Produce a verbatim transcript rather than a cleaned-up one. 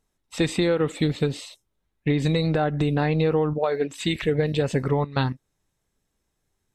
Sisir refuses, reasoning that the nine-year-old boy will seek revenge as a grown man.